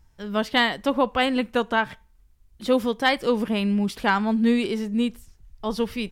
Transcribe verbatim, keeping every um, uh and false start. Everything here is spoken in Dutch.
waarschijnlijk toch wel pijnlijk dat daar zoveel tijd overheen moest gaan. Want nu is het niet alsof hij